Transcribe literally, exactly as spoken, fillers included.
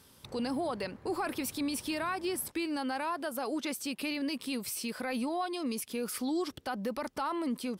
Негоди. У Харківській міській раді спільна нарада за участі керівників всіх районів, міських служб та департаментів